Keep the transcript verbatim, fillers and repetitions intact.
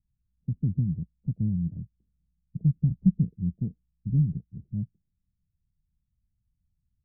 そして前後、過去や未来。こうした縦、横、前後ですね。